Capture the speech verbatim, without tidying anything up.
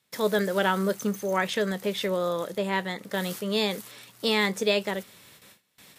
told them that what I'm looking for. I showed them the picture. Well, they haven't got anything in. And today I got a